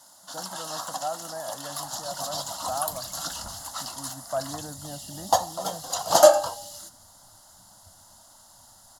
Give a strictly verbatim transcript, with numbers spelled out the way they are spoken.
Dentro da nossa casa, né? Aí a gente ia atrás de sala, tipo de palheirazinha assim bem fininha.